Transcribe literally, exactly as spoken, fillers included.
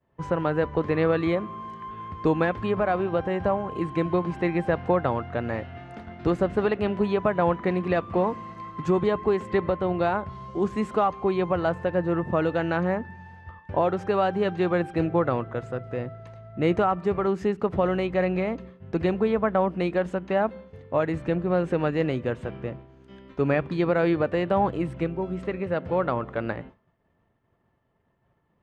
शर्मा आपको देने वाली है। तो मैं आपको ये बार अभी बता देता हूँ इस गेम को किस तरीके से आपको डाउनलोड करना है। तो सबसे पहले गेम को ये बार डाउनलोड करने के लिए आपको जो भी आपको स्टेप बताऊँगा उस चीज़ को आपको ये बार लास्ट तक का जरूर फॉलो करना है, और उसके बाद ही आप जो बार इस गेम को डाउनलोड कर सकते हैं। नहीं तो आप जो बार उस चीज़ को फॉलो नहीं करेंगे तो गेम को ये बार डाउनलोड नहीं कर सकते आप, और इस गेम की मदद से मज़े नहीं कर सकते। तो मैं आपको ये बार अभी बता देता हूँ इस गेम को किस तरीके से आपको डाउनलोड करना है।